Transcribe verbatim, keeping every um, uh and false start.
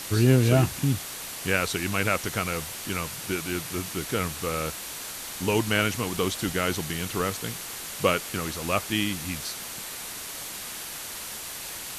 For you, so yeah. You, yeah, so you might have to kind of, you know, the the, the, the kind of uh, load management with those two guys will be interesting. But, you know, he's a lefty. He's